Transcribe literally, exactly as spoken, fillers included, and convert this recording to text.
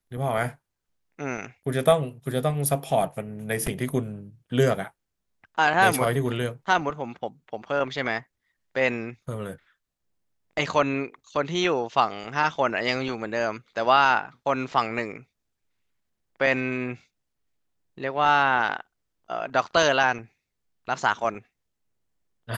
นึกภาพออกไหมอืมคุณจะต้องคุณจะต้องซัพพอร์ตมันในสิ่งที่คุณเลือกอะอ่าถ้าสมมติในช้อยที่คุณเลือกถ้าสมมติผมผมผมเพิ่มใช่ไหมเป็นเพิ่มเลยไอคนคนที่อยู่ฝั่งห้าคนอ่ะยังอยู่เหมือนเดิมแต่ว่าคนฝั่งหนึ่งเป็นเรียกว่าเอ่อด็อกเตอร์ล้านรักษาคน